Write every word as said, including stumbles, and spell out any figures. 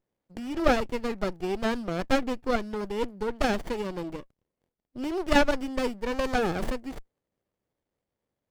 ಬೀರು ಆಯ್ಕೆಗಳ ಬಗ್ಗೆ ನಾನ್ ಮಾತಾಡ್ಬೇಕು ಅನ್ನೋದೇ ದೊಡ್ಡ ಆಶ್ಚರ್ಯ ನಂಗೆ. ನಿಮ್ಗೆ ಯಾವಾಗಿಂದ ಇದ್ರಲ್ಲೆಲ್ಲ ಆಸಕ್ತಿ